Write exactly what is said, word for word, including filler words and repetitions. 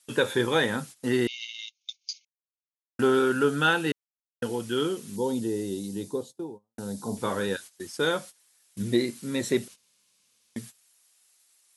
tout à fait vrai. Hein. Et le, le mâle est numéro deux. Bon, il est, il est costaud hein, comparé à ses sœurs, mais, mais c'est